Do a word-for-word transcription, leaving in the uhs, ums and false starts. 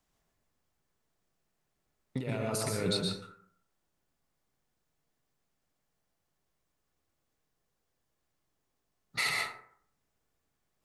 Yeah, that's good.